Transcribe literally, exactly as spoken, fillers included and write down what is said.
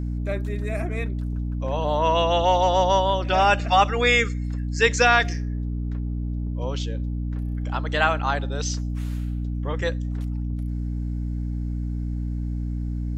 That did yeah, I'm in. Oh, dodge, bob and weave, zigzag. Oh shit. I'm gonna get out an eye to this. Broke it.